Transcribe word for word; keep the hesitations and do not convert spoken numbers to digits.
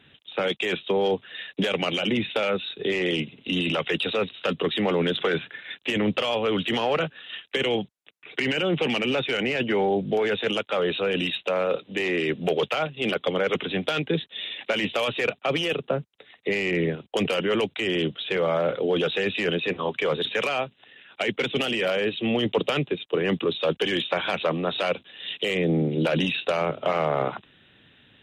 sabe que esto de armar las listas eh, y la fecha es hasta el próximo lunes, pues tiene un trabajo de última hora, pero primero informar a la ciudadanía. Yo voy a ser la cabeza de lista de Bogotá en la Cámara de Representantes. La lista va a ser abierta, eh, contrario a lo que se va o ya se decidió en el Senado que va a ser cerrada. Hay personalidades muy importantes, por ejemplo, está el periodista Hassam Nazar en la lista a